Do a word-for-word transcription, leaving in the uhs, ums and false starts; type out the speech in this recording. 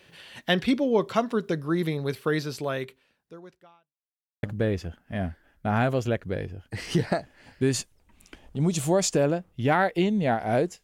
And people will comfort the grieving with phrases like, they're with God. Lekker bezig, ja. Nou, hij was lekker bezig. Ja. Dus je moet je voorstellen, jaar in, jaar uit,